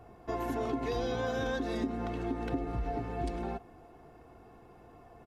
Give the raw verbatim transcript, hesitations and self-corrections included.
Forgetting.